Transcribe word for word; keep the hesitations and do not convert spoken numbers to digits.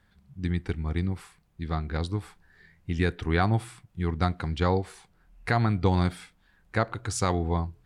Димитър Маринов, Иван Газдов, Илия Троянов, Йордан Камджалов, Камен Донев, Капка Касабова,